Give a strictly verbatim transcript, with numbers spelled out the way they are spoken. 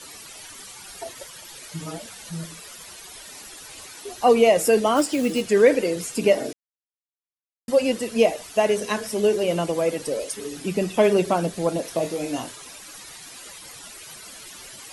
Oh yeah, so last year we did derivatives to get what you do. Yeah, that is absolutely another way to do it. You can totally find the coordinates by doing that.